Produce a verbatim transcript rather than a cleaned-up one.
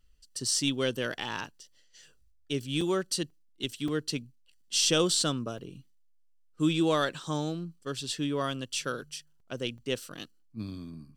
to see where they're at. If you were to if you were to show somebody who you are at home versus who you are in the church, are they different? Mm.